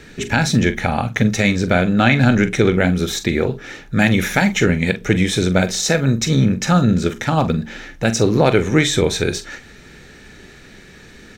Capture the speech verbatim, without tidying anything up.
Each passenger car contains about nine hundred kilograms of steel. Manufacturing it produces about seventeen tons of carbon. That's a lot of resources.